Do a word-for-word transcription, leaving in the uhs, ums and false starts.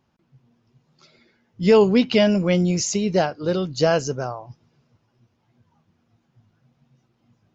You'll weaken when you see that little Jezebel.